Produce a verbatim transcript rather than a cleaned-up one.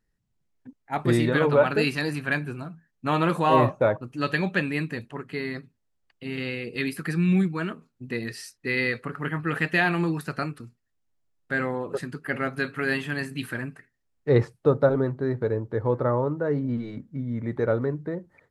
Ah, pues ¿Y sí, ya lo pero tomar jugaste? decisiones diferentes, ¿no? No, no lo he jugado. Exacto. Lo, lo tengo pendiente porque eh, he visto que es muy bueno. De este, porque, por ejemplo, G T A no me gusta tanto, pero siento que Red Dead Redemption es diferente. Es totalmente diferente, es otra onda y, y literalmente.